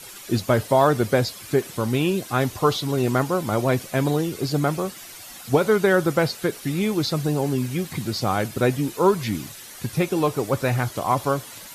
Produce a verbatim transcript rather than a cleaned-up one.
is by far the best fit for me. I'm personally a member. My wife, Emily, is a member. Whether they're the best fit for you is something only you can decide, but I do urge you to take a look at what they have to offer.